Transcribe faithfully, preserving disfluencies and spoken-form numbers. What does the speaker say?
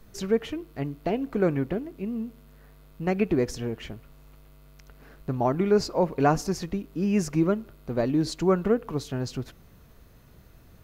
x direction and ten kilonewton in negative x direction. The modulus of elasticity E is given, the value is two hundred, cross ten raised to